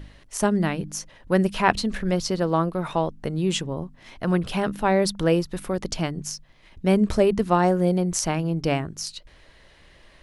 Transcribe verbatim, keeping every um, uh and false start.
Some nights, when the captain permitted a longer halt than usual, and when campfires blazed before the tents, men played the violin and sang and danced.